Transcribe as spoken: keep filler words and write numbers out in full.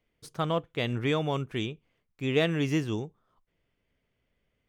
অনুষ্ঠানত কেন্দ্ৰীয় মন্ত্ৰী কিৰেণ ৰিজিজু